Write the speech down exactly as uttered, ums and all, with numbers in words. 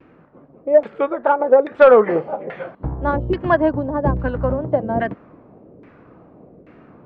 तुझं कानाखाली चढवली. नाशिक मध्ये गुन्हा दाखल करून त्यांना